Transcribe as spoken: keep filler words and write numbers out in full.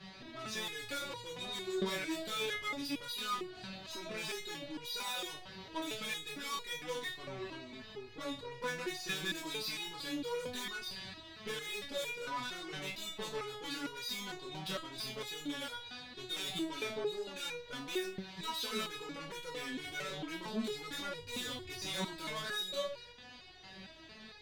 Marcelo Lecao fue muy muy buena la historia de participación, es un proyecto impulsado por diferentes bloques, bloques con, con, con, con bueno, necesariamente coincidimos en todos los temas, pero esto de trabajarlo en equipo, con el apoyo de los vecinos, con mucha participación de, la, de todo el equipo de la comuna, también, no solo me comprometo que, que la recuperemos juntos, sino que más pido que sigamos trabajando